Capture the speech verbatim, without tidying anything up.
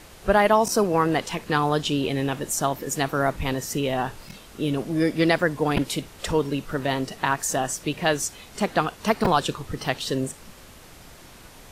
But I'd also warn that technology in and of itself is never a panacea. You know, you're, you're never going to totally prevent access, because techno- technological protections